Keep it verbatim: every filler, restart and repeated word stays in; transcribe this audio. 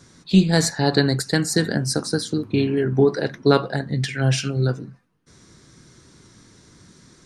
He has had an extensive and successful career both at club and international level.